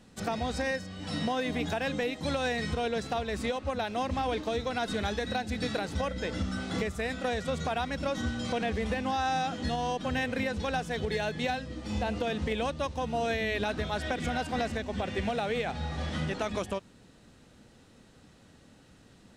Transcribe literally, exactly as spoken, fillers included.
Buscamos es modificar el vehículo dentro de lo establecido por la norma o el Código Nacional de Tránsito y Transporte, que esté dentro de estos parámetros con el fin de no, no poner en riesgo la seguridad vial tanto del piloto como de las demás personas con las que compartimos la vía. ¿Qué tan costoso?